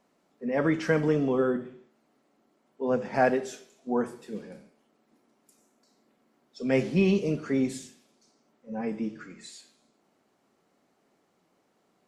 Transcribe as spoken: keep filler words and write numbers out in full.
then every trembling word will have had its worth to him. So may he increase and I decrease.